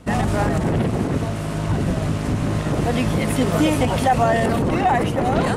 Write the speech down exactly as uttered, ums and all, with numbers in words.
Fordi selvfølgelig det klapper nogle dyr, ikke?